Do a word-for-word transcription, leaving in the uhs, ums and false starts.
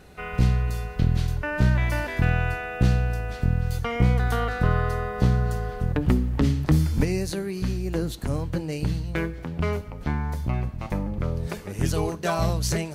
Misery loves company. His old dog sing